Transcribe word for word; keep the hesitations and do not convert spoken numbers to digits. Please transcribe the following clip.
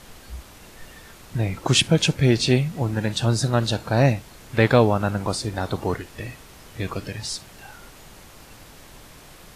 네, 구십팔 초 페이지. 오늘은 전승환 작가의 내가 원하는 것을 나도 모를 때 읽어드렸습니다.